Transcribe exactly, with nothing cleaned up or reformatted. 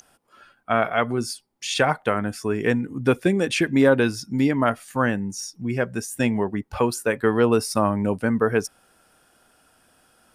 I, I was shocked, honestly. And the thing that tripped me out is me and my friends, we have this thing where we post that Gorillaz song, November Has